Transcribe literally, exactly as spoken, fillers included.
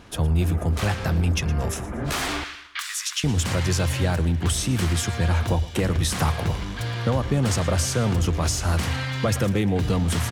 a um nível completamente novo. Resistimos para desafiar o impossível e superar qualquer obstáculo. Não apenas abraçamos o passado, mas também moldamos o futuro.